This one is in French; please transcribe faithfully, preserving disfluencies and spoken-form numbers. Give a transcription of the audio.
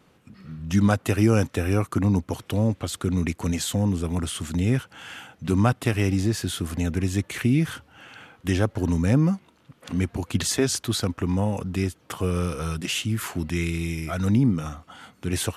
du matériau intérieur que nous nous portons parce que nous les connaissons, nous avons le souvenir, de matérialiser ces souvenirs, de les écrire déjà pour nous-mêmes, mais pour qu'ils cessent tout simplement d'être euh, des chiffres ou des anonymes, de les sortir